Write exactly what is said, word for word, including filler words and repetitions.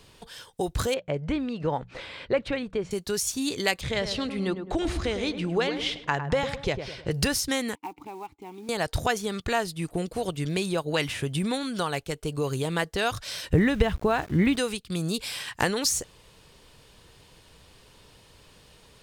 auprès des migrants. L'actualité, c'est aussi la création d'une confrérie du Welsh à Berck. Deux semaines après avoir terminé à la troisième place du concours du meilleur Welsh du monde dans la catégorie amateur, le Berquois Ludovic Mini annonce